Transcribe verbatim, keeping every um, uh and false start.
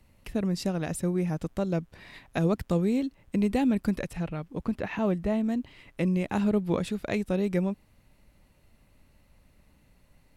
أكثر من شغلة أسويها تتطلب وقت طويل إني دائما كنت أتهرب، وكنت أحاول دائما إني أهرب وأشوف أي طريقة ممكن